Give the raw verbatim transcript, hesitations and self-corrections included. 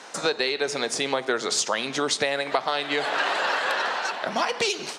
the day doesn't it seem like there's a stranger standing behind you? Am I being